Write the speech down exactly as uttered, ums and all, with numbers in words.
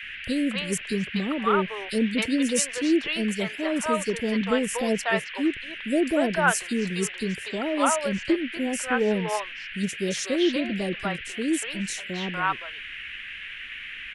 paved with pink marble, and between the street and the houses that ran both sides of it were gardens filled with pink flowers and pink grass lawns, which were shaded by pink trees and shrubbery.